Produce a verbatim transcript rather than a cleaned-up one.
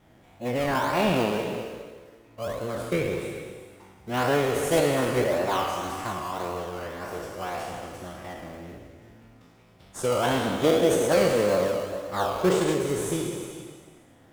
Era angoli o figures. Now there's a setting over here that allows some kind of auto overlay, and that's what's why it's not happening. So I need to get this laser though, I'll push it into the seat.